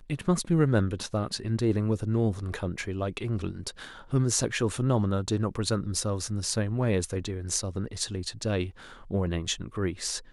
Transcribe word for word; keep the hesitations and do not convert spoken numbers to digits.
It must be remembered that, in dealing with a northern country like England, homosexual phenomena do not present themselves in the same way as they do in southern Italy today, or in ancient Greece.